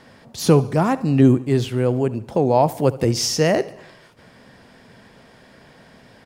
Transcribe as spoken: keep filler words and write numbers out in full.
So God knew Israel wouldn't pull off what they said.